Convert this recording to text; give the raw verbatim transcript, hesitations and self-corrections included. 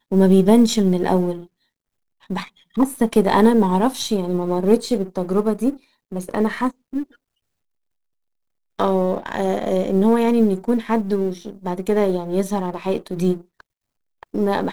وما بيبانش من الأول. بح حاسة كده، أنا ما أعرفش يعني ما مرّيتش بالتجربة دي، بس أنا حاسة آه، آآ إن هو يعني إن يكون حد وش بعد كده يعني يظهر على حقيقته دي. ما